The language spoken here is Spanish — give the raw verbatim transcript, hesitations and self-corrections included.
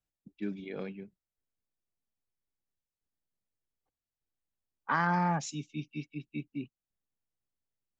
Yu-Gi-Oh! Yu- Ah, sí, sí, sí, sí, sí, sí.